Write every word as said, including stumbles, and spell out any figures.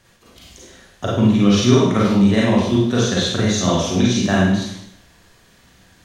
A continuació resumirem els dubtes que expressen els sol·licitants